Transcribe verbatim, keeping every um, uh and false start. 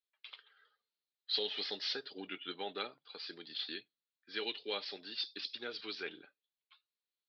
cent soixante-sept route de Vendat, tracé modifié, zéro trois, cent dix Espinasse-Vozelle.